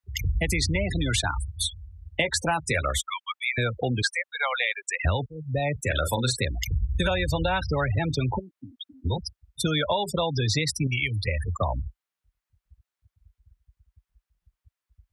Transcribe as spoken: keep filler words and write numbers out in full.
Het is negen uur 's avonds. Extra tellers komen binnen om de stembureauleden te helpen bij het tellen van de stemmen. Terwijl je vandaag door Hampton Court wandelt, zul je overal de zestiende eeuw tegenkomen.